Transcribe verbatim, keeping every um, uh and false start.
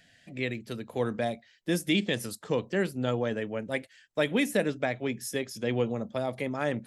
getting to the quarterback. This defense is cooked. There's no way they win. Like like we said, it's back week six. They wouldn't win a playoff game. I am